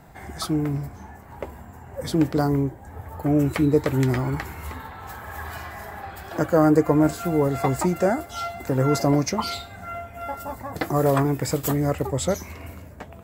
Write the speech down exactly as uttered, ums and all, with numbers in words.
es un, es un plan con un fin determinado, ¿no? Acaban de comer su alfalfita, que les gusta mucho. Ahora van a empezar también a reposar.